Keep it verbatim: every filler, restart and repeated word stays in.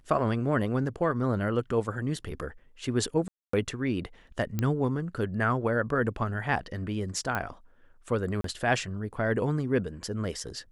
Following morning, when the poor milliner looked over her newspaper, she was overjoyed to read that no woman could now wear a bird upon her hat and be in style, for the newest fashion required only ribbons and laces.